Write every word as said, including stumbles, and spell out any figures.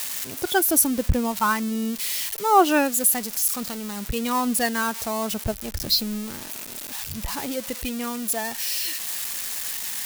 to często są deprymowani, no, że w zasadzie to skąd oni mają pieniądze na to, że pewnie ktoś im daje te pieniądze.